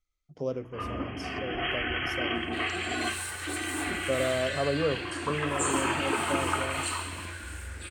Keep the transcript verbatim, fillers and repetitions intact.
political science. So but uh, how about you?